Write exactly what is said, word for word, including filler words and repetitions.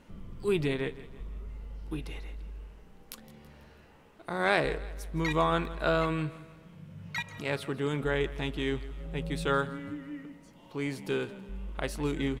We did it. We did it. Alright, let's move on. Um, yes, we're doing great. Thank you. Thank you, sir. Pleased to... I salute you.